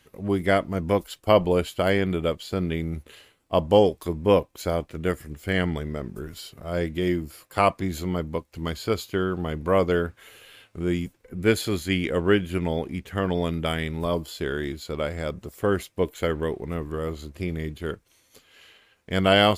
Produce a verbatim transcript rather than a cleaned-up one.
we got my books published, I ended up sending a bulk of books out to different family members. I gave copies of my book to my sister, my brother. The This is the original Eternal Undying Love series that I had, the first books I wrote whenever I was a teenager. And I also